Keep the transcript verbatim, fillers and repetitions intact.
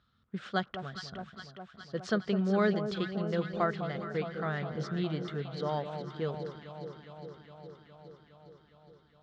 Reflect, my son, that something more than taking no part in that great crime is needed to absolve your guilt.